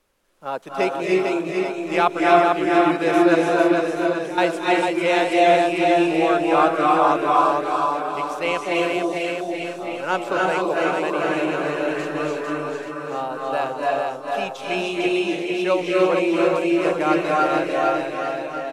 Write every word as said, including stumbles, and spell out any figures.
Uh, to take the, the opportunity to do this, guys, guys, yeah, yeah, yeah, more godly fathers, example, and I'm so thankful for many of you in this room uh, that, that teach me, show me what he means to be a godly father.